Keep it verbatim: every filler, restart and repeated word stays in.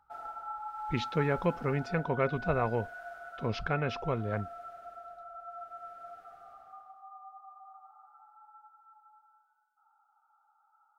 Pistoiako probintzian kokatuta dago, Toskana eskualdean.